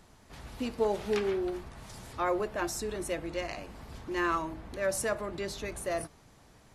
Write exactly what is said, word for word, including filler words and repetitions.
people who are with our students every day. Now, there are several districts that